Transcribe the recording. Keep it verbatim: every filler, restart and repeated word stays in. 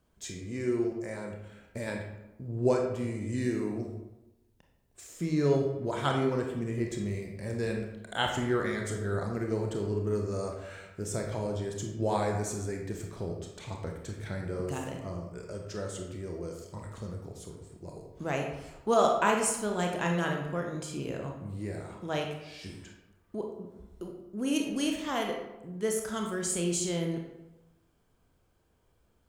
to you, and and what do you feel, how do you want to communicate to me? And then after your answer here, I'm going to go into a little bit of the, the psychology as to why this is a difficult topic to kind of um, address or deal with on a clinical sort of level. Right. Well, I just feel like I'm not important to you. Yeah. Like, shoot. W- we, we've had this conversation